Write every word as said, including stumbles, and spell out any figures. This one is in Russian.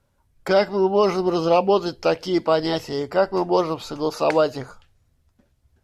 Как мы можем разработать такие понятия и как мы можем согласовать их?